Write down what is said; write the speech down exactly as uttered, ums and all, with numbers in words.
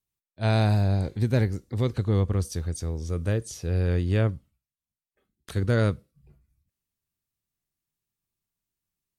А, Виталик, вот какой вопрос тебе хотел задать. Я, когда